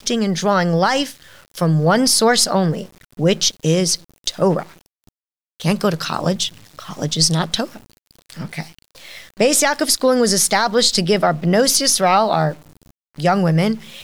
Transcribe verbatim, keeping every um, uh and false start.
and drawing life from one source only, which is Torah. Can't go to college. College is not Torah. Okay. Beis Yaakov schooling was established to give our Bnos Yisrael, our young women,